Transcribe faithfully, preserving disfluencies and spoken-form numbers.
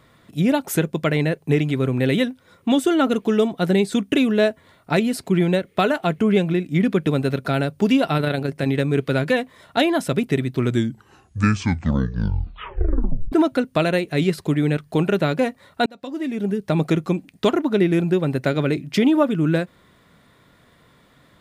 Iraq சிறப்பு படையினர் நெருங்கி வரும் நிலையில் மொசூல் நகருக்குள்ளும் அதனை சுற்றியுள்ள ஐ எஸ் குழுவினர் பல அட்டூழியங்களில் ஈடுபட்டு வந்ததற்கான புதிய ஆதாரங்கள் தன்னிடம் இருப்பதாக ஐநா சபை தெரிவித்துள்ளது. பொதுமக்கள் பலரை ஐ எஸ் குழுவினர் கொன்றதாக அந்த பகுதியில் இருந்து தமக்கு இருக்கும் தொடர்புகளிலிருந்து வந்த தகவலை ஜெனீவாவில் உள்ள